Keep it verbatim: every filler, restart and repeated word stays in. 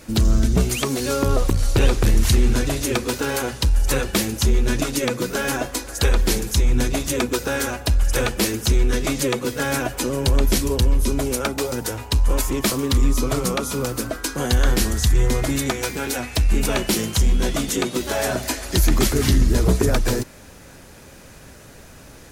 Money for me low, step into na D J Gotaya, step into na D J Gotaya, step into na D J Gotaya, step into na D J Gotaya. Don't want to go home, so me I go ada. Don't see family, so me also ada. My atmosphere will be a dollar. If I plenty na D J Gotaya, if you go to me, I go pay attention.